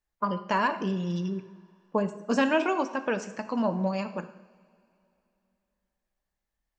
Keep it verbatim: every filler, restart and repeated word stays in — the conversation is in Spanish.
alta y, pues, o sea, no es robusta, pero sí está como muy acuer